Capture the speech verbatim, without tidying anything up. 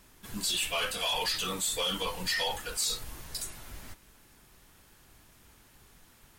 finden sich weitere Ausstellungsräume und Schauplätze.